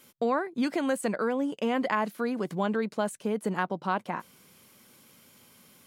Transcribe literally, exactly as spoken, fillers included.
Or you can listen early and ad-free with Wondery Plus Kids and Apple Podcasts.